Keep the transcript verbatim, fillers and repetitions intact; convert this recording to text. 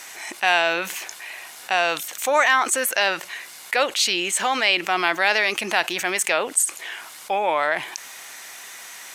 of, of four ounces of goat cheese, homemade by my brother in Kentucky from his goats, or